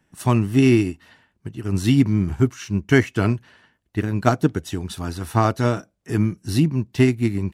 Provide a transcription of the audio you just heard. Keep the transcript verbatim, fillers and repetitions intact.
von W. mit ihren sieben hübschen Töchtern, deren Gatte bzw. Vater im siebentägigen